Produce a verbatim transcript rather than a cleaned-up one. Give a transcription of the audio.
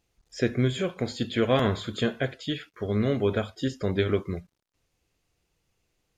Cette mesure constituera un soutien actif pour nombre d'artistes en développement.